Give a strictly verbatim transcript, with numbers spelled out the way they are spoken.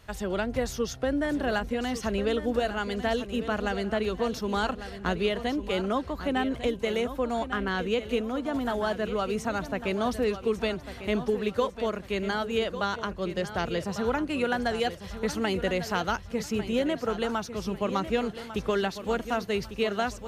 Aseguran que suspenden relaciones a nivel gubernamental y parlamentario con Sumar. Advierten que no cogerán el teléfono a nadie, que no llamen a Waterloo, avisan hasta que no se disculpen en público porque nadie va a contestarles. Aseguran que Yolanda Díaz es una interesada, que si tiene problemas con su formación y con las fuerzas de izquierdas